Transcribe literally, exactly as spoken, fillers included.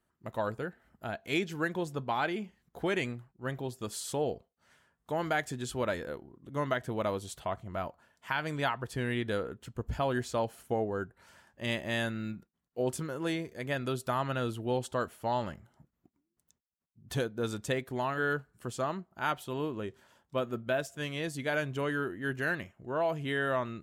MacArthur. Uh, age wrinkles the body. Quitting wrinkles the soul. Going back to just what I, uh, going back to what I was just talking about, having the opportunity to to propel yourself forward, and, and ultimately, again, those dominoes will start falling. To, does it take longer for some? Absolutely. But the best thing is you got to enjoy your, your journey. We're all here on